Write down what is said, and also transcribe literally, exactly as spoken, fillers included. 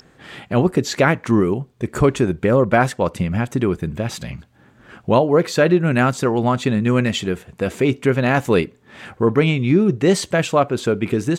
And what could Scott Drew, the coach of the Baylor basketball team, have to do with investing? Well, we're excited to announce that we're launching a new initiative, The Faith-Driven Athlete. We're bringing you this special episode because this